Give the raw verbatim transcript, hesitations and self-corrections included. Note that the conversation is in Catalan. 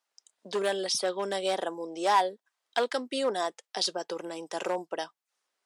Durant la Segona Guerra Mundial, el campionat es va tornar a interrompre.